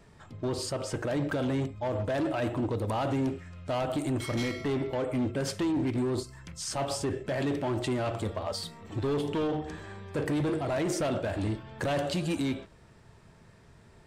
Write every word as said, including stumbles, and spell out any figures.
वो सब्सक्राइब कर लें और बेल आइकन को दबा दें ताकि इंफॉर्मेटिव और इंटरेस्टिंग वीडियोस सबसे पहले पहुंचे आपके पास। दोस्तों, तकरीबन अढ़ाई साल पहले कराची की एक